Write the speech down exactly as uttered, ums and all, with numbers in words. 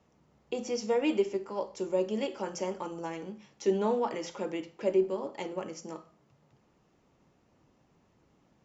It is very difficult to regulate content online to know what is credible and what is not.